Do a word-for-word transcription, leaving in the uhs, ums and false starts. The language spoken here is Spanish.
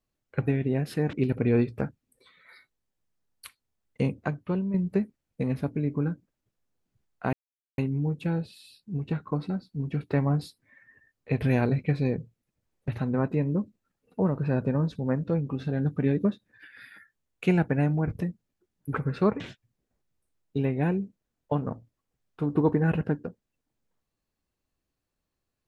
Debería ser, y la periodista. Eh, actualmente, en esa película, hay, hay muchas, muchas cosas, muchos temas eh, reales que se están debatiendo, o bueno, que se debatieron en su momento, incluso salieron en los periódicos, que la pena de muerte, un profesor, legal o no. ¿Tú, tú qué opinas al respecto?